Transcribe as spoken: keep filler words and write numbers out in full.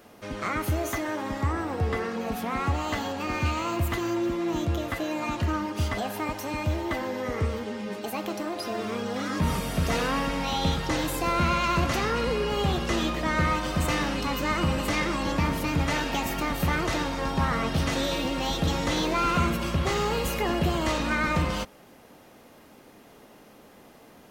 I feel so alone on the Friday nights. Can you make it feel like home if I tell you you're mine? It's like I told you, honey. Don't make me sad, don't make me cry. Sometimes love is not enough and the road gets tough. I don't know why. Keep making me laugh. Let's go get high.